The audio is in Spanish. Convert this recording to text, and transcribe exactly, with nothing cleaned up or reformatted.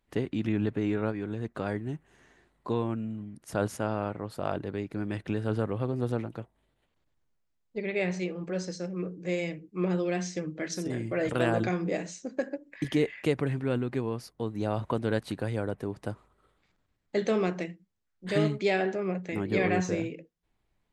y le, le pedí ravioles de carne con salsa rosa. Le pedí que me mezcle salsa roja con salsa blanca. Yo creo que es así, un proceso de, ma- de maduración personal, Sí, por ahí cuando real. cambias. ¿Y qué, qué, por ejemplo, algo que vos odiabas cuando eras chica y ahora te gusta? El tomate. Yo odiaba el No, tomate y yo ahora odio fea. sí.